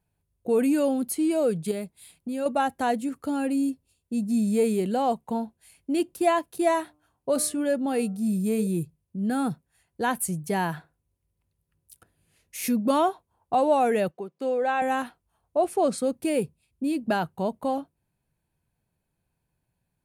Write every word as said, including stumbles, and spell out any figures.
Kò rí ohun tí yóò jẹ ni ó bá tajú kán rí igi ìyeyè lọ́ọ̀ọ́kán. Ní kíákíá ó súré mọ́ igi ìyeyè náà láti já a. Ṣùgbọ́n ọwọ́ rẹ̀ kò tó rárá, ó fò sókè ní ìgbà àkọ́kọ́.